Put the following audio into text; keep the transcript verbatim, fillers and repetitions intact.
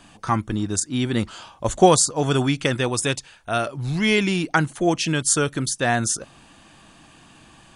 company this evening. Of course, over the weekend, there was that uh, really unfortunate circumstance